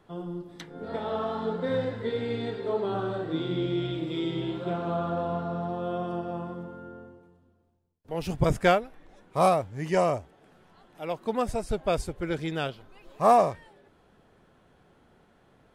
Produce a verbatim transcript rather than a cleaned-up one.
Gaude Virgo Maria. Bonjour Pascal. Ah, les gars. Alors comment ça se passe ce pèlerinage? Ah,